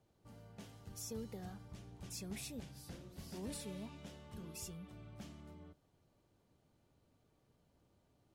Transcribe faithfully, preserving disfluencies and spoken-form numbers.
修德、求是、博学、笃行。